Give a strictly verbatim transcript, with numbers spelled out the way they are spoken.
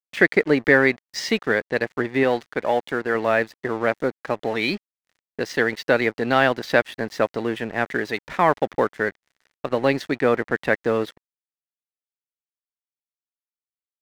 intricately buried secret that, if revealed, could alter their lives irrevocably. The searing study of denial, deception, and self-delusion after is a powerful portrait of the lengths we go to protect those